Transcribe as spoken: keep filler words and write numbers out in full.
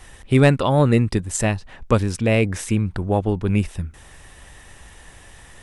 He went on into the set, but his legs seemed to wobble beneath him.